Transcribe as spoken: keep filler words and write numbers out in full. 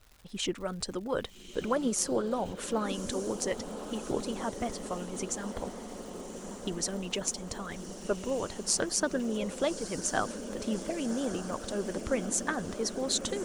He should run to the wood, but when he saw Long flying towards it, he thought he had better follow his example. He was only just in time, for Broad had so suddenly inflated himself that he very nearly knocked over the prince and his horse too.